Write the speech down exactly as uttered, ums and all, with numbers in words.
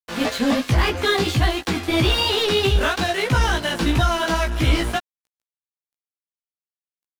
ये छोड़ काली शर्ट तेरी